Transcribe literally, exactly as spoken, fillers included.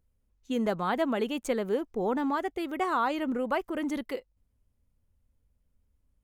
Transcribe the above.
இந்த மாத மளிகைச் செலவு போன மாதத்தை விட ஆயிரம் ரூபாய் குறைஞ்சிருக்கு.